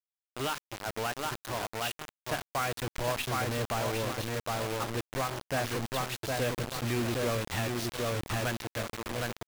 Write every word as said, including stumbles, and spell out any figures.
like Lacour, like set fire to a portion of the nearby world, the nearby world, and with brands there from branch serpents newly growing heads, growing heads, prevented them from